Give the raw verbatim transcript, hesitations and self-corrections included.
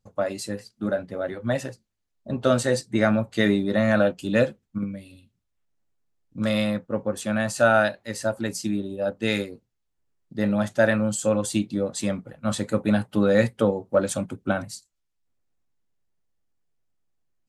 países durante varios meses. Entonces, digamos que vivir en el alquiler me, me proporciona esa, esa flexibilidad de, de no estar en un solo sitio siempre. No sé qué opinas tú de esto o cuáles son tus planes.